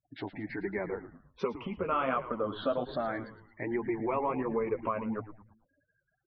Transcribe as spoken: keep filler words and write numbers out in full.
potential future together. So keep an eye out for those subtle signs, and you'll be well on your way to finding your